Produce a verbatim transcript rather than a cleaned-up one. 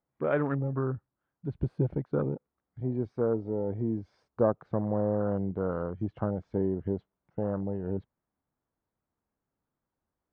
but I don't remember the specifics of it. He just says uh, he's stuck somewhere and uh, he's trying to save his family or his